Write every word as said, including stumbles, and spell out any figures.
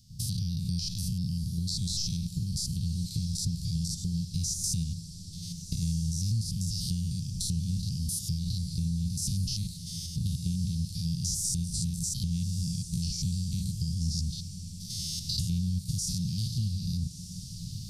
K S C